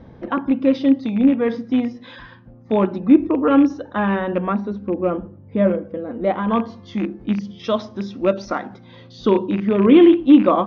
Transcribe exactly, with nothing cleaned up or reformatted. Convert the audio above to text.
application to universities for degree programs and the master's program here in Finland. There are not two, it's just this website. So if you're really eager